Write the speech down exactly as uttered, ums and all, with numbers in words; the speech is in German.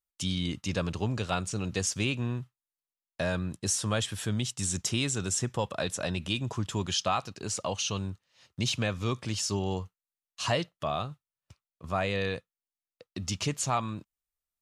die, die damit rumgerannt sind. Und deswegen ähm, ist zum Beispiel für mich diese These, dass Hip-Hop als eine Gegenkultur gestartet ist, auch schon nicht mehr wirklich so haltbar, weil die Kids haben